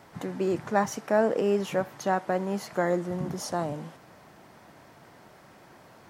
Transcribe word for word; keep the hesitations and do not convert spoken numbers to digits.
to be classical age of Japanese garden design.